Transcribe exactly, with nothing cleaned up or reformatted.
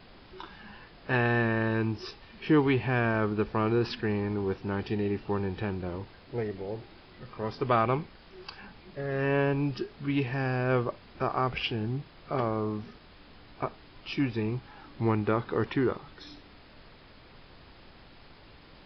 And here we have the front of the screen with nineteen eighty-four Nintendo labeled across the bottom. And we have the option of uh, choosing one duck or two ducks.